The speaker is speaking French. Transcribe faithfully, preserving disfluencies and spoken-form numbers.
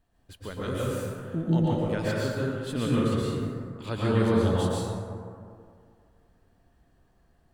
seize point neuf ou en podcast sur notre site Radio Résonance.